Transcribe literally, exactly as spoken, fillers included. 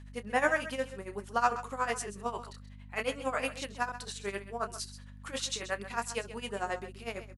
did Mary give me with loud cries invoked, and in your ancient baptistry at once Christian and Cassia Guida I became.